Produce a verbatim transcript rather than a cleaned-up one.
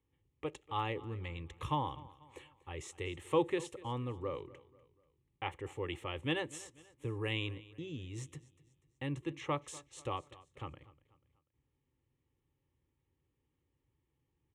But I remained calm. I stayed focused on the road. After forty-five minutes, the rain eased and the trucks stopped coming.